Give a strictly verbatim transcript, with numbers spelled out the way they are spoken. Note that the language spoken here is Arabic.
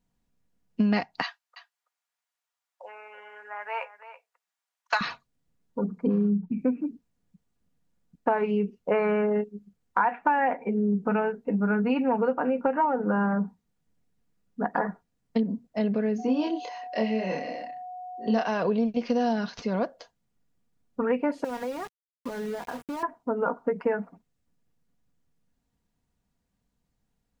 ماء. آه، نبات. صح. اوكي. طيب آه عارفة البراز... البرازيل موجودة في أنهي قارة ولا لأ؟ الب- البرازيل. آه... لا، قولي لي كده اختيارات. أمريكا الشمالية ولا آسيا ولا أفريقيا؟